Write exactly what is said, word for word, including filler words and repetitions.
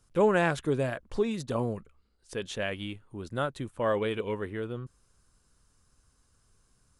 "Don't ask her that. Please don't," said Shaggy, who was not too far away to overhear them.